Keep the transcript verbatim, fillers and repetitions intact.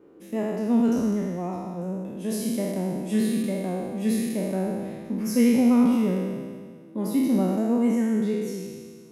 devant votre miroir, euh, je suis capable, je suis capable, je suis capable, pour que vous soyez convaincus. Ensuite, on va favoriser un objectif.